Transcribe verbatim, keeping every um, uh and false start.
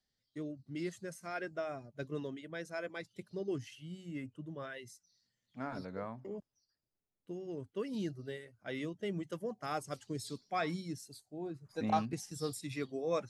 eu mexo nessa área da, da agronomia, mas a área mais tecnologia e tudo mais. Ah, então, legal. Tô, tô, tô indo, né? Aí eu tenho muita vontade, sabe, de conhecer outro país, essas coisas. Você estava pesquisando esse dia agora,